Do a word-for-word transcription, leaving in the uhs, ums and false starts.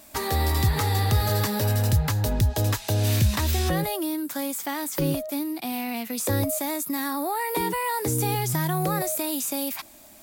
I've been running in place, fast feet in air. Every sign says now or never on the stairs. I don't wanna stay safe.